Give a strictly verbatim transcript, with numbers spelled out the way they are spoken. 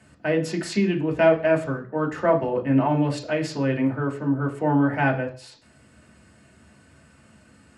I had succeeded without effort or trouble in almost isolating her from her former habits.